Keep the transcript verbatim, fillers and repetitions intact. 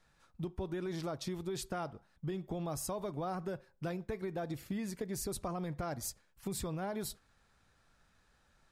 do Poder Legislativo do Estado, bem como a salvaguarda da integridade física de seus parlamentares, funcionários